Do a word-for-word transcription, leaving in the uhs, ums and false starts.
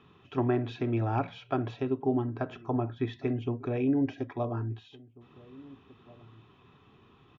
Instruments similars van ser documentats com a existents a Ucraïna un segle abans.